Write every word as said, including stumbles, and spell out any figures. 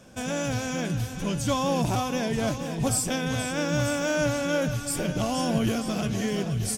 تو جوهره حسین صدای منی